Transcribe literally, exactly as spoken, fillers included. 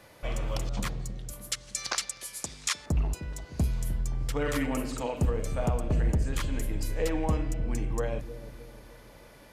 Player B one is called for a foul in transition against A one when he grabs